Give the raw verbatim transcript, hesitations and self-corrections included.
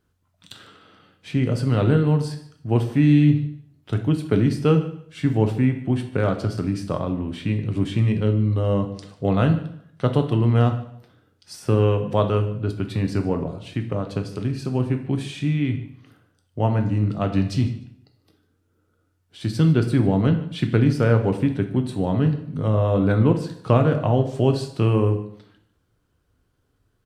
Și asemenea landlords vor fi trecuți pe listă și vor fi puși pe această listă a rușinii în uh, online, ca toată lumea să vadă despre cine se vorba. Și pe această listă vor fi puși și oameni din agenții. Și sunt destui oameni și pe lista aia vor fi trecuți oameni, uh, landlords, care au fost uh,